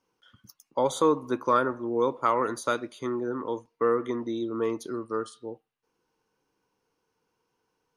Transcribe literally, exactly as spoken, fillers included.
Also, the decline of the royal power inside the Kingdom of Burgundy remained irreversible.